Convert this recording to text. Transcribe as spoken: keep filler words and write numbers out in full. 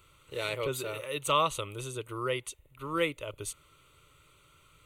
Yeah, I hope so. It's awesome. This is a great, great episode.